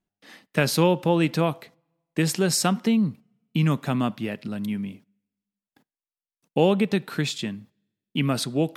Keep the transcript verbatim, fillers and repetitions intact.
Taso politok, thisla something ino come up yet la numi. Ogita Christian, I must walk